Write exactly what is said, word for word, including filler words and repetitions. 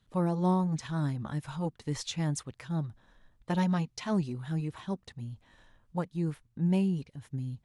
For a long time I've hoped this chance would come, that I might tell you how you've helped me, what you've made of me,